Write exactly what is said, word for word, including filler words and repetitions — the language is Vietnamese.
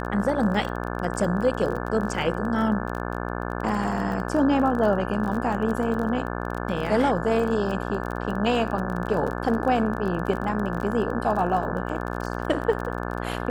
ăn rất là ngậy và chấm với kiểu cơm cháy cũng ngon. À, chưa nghe bao giờ về cái món cà ri dê luôn đấy. Thế cái lẩu dê thì, thì thì nghe còn kiểu thân quen, vì Việt Nam mình cái gì cũng cho vào lẩu được hết.